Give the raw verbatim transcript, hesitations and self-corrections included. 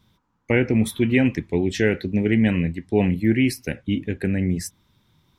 Поэтому студенты получают одновременно диплом юриста и экономиста.